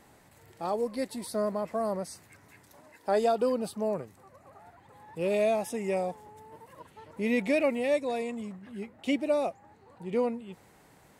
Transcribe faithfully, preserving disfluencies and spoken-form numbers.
I will get you some, I promise. How y'all doing this morning? Yeah, I see y'all. You did good on your egg laying. You, you keep it up. You're doing... You,